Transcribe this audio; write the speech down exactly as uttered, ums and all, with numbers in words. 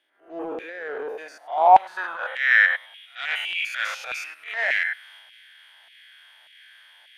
Oh, there is arms in the air. I need to